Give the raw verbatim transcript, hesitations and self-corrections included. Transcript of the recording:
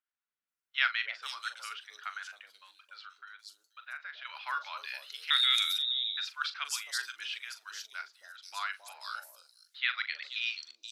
Yeah, maybe some other coach can come in and do well with his recruits, but that's actually what Harbaugh did. He came out of his first couple of years at Michigan were his best years by far. He had like an eight